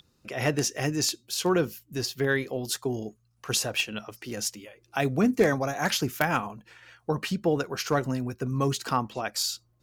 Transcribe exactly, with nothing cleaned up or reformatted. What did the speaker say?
I had this, I had this sort of this very old school perception of P S D A. I went there and what I actually found were people that were struggling with the most complex